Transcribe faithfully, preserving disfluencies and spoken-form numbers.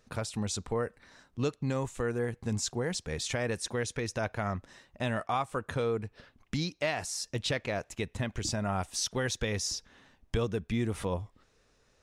customer support, look no further than Squarespace. Try it at squarespace dot com. Enter offer code B S at checkout to get ten percent off. Squarespace, build it beautiful.